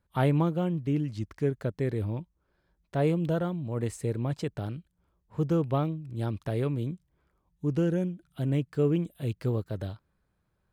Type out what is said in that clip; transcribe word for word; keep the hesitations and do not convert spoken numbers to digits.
ᱟᱭᱢᱟᱜᱟᱱ ᱰᱤᱞ ᱡᱤᱛᱠᱟᱹᱨ ᱠᱟᱛᱮ ᱨᱮᱦᱚᱸ ᱛᱟᱭᱚᱢ ᱫᱟᱨᱟᱢ ᱢᱚᱬᱮ ᱥᱮᱨᱢᱟ ᱪᱮᱛᱟᱱ ᱦᱩᱫᱟᱹ ᱵᱟᱝ ᱧᱟᱢ ᱛᱟᱭᱚᱢ ᱤᱧ ᱩᱫᱟᱹᱨᱟᱱ ᱟᱹᱱᱟᱹᱭᱠᱟᱹᱣᱤᱧ ᱟᱹᱭᱠᱟᱹᱣ ᱟᱠᱟᱫᱟ ᱾